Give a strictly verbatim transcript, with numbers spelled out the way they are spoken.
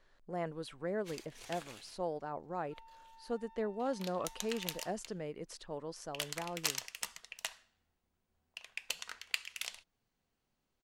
Land was rarely, if ever, sold outright, so that there was no occasion to estimate its total selling value.